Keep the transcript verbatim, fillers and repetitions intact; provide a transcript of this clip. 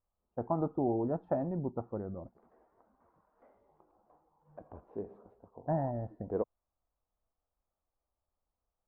Cioè quando tu li accendi butta fuori odore. È pazzesca questa cosa. Eh sì. Però